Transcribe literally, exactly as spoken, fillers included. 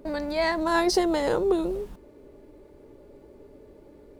มันแย่มากใช่ไหมมึง